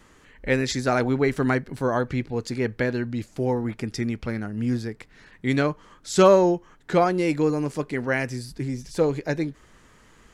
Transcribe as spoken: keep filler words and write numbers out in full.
And then she's like, we wait for my for our people to get better before we continue playing our music, you know. So Kanye goes on the fucking rant. He's he's so I think